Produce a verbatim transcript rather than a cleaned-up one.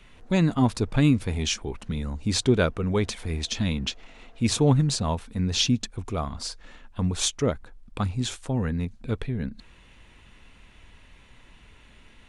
When, after paying for his short meal, he stood up and waited for his change, he saw himself in the sheet of glass, and was struck by his foreign appearance.